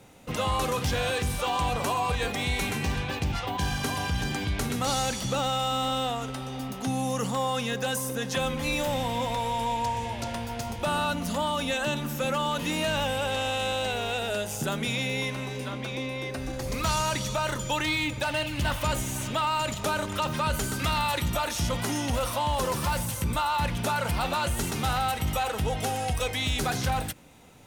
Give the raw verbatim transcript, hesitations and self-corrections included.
دار و کشتزارهای بی مرگ بر گورهای دست جمعی و بندهای انفرادی زمین، مرگ بر بریدن نفس، مرگ بر قفس، مرگ بر شکوه خار و خس، مرگ بر هوس، مرگ بر حقوق بی بشر.